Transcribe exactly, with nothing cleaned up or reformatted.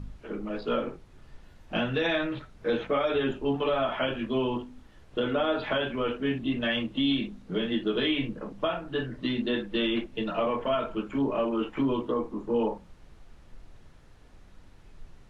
al-Masar. And then, as far as Umrah Hajj goes, the last Hajj was twenty nineteen, when it rained abundantly that day in Arafat for two hours, two o'clock before.